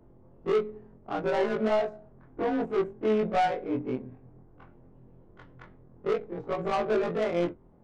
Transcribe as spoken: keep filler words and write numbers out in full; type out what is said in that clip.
ठीक, आंसर आएगा class to fifty by eighteen. ठीक, इसको हम सॉल्व कर लेते हैं।